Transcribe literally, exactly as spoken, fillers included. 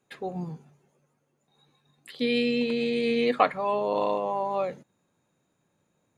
ทุ่ม พี่ขอโทษ